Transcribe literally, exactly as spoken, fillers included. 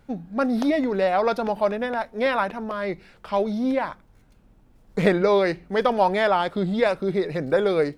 มันเหี้ยอยู่แล้วเราจะมองเขาในแง่ร้ายทำไมเขาเหี้ยเห็นเลยไม่ต้องมองแง่ร้ายคือเหี้ยคือเห็นได้เลย